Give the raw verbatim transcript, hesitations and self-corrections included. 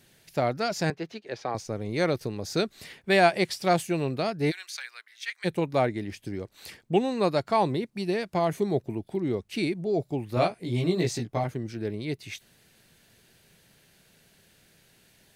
miktarda sentetik esansların yaratılması veya ekstrasyonunda devrim sayılabilecek metodlar geliştiriyor. Bununla da kalmayıp bir de parfüm okulu kuruyor ki bu okulda yeni nesil parfümcülerin yetiştiği